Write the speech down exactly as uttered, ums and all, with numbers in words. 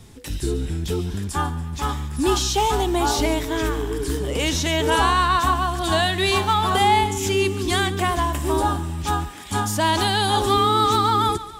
Michel aimait Gérard, et Gérard le lui rendait si bien qu'à la fin, ça ne